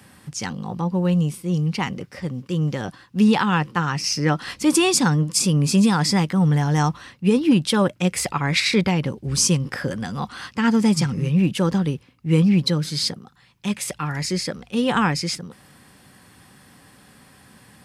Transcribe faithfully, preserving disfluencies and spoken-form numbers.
奖哦，包括威尼斯影展的肯定的 V R 大师哦，所以今天想请欣欣老师来跟我们聊聊元宇宙 X R 世代的无限可能哦。大家都在讲元宇宙，到底元宇宙是什么？ X R 是什么？ A R 是什么？